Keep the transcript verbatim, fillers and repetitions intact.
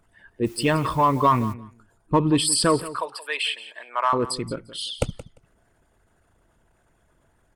The Tianhua Gong published self-cultivation and morality books.